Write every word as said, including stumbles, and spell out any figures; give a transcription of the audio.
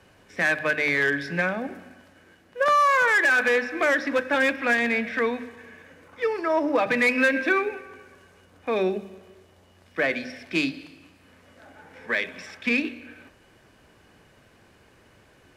Seven years now? Lord of his mercy, what time flying in truth? You know who up in England too? Who? Freddie Skeet. Freddie Skeet?